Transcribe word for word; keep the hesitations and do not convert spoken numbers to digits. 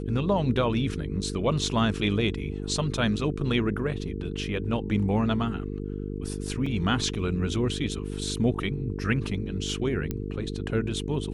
In the long, dull evenings, the once lively lady sometimes openly regretted that she had not been born a man, with three masculine resources of smoking, drinking and swearing placed at her disposal.